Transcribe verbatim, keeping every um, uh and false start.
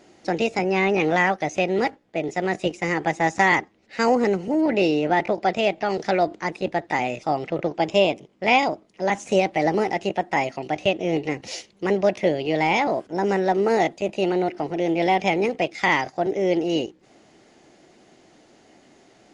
สนธิสัญญาอย่างลาวก็เซ็นหมดเป็นสมาชิกสหประชาชาติเฮาหันฮู้ดีว่าทุกประเทศต้องเคารพอธิปไตยของทุกๆประเทศแล้วรัสเซียไปละเมิดอธิปไตยของประเทศอื่นน่ะมันบ่ถืออยู่แล้วแล้วมันละเมิดสิทธิมนุษย์ของคนอื่นอยู่แล้วแถมยังไปฆ่าคนอื่นอีก